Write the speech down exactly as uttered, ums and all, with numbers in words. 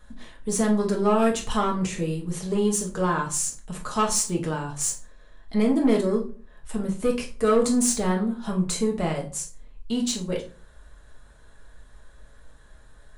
resembled a large palm tree with leaves of glass, of costly glass, and in the middle, from a thick golden stem, hung two beds, each of which